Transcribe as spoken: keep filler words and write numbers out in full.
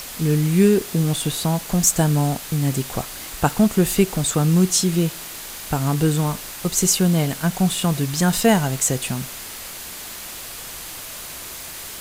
le lieu où on se sent constamment inadéquat. Par contre, le fait qu'on soit motivé par un besoin obsessionnel, inconscient de bien faire avec Saturne,